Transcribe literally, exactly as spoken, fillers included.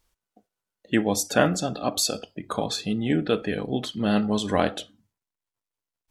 He was tense and upset because he knew that the old man was right.